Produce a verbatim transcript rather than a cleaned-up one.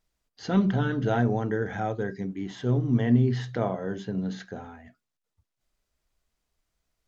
Sometimes I wonder how there can be so many stars in the sky.